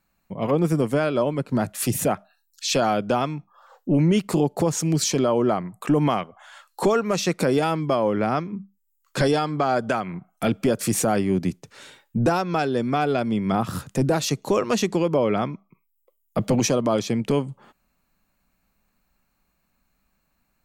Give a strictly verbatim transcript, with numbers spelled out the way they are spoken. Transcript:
הרעיון הזה נובע לעומק מהתפיסה שהאדם הוא מיקרו-קוסמוס של העולם, כלומר, כל מה שקיים בעולם, קיים באדם, על פי התפיסה היהודית. דמה למעלה ממך, תדע שכל מה שקורה בעולם, הפירוש של הבעל שם טוב,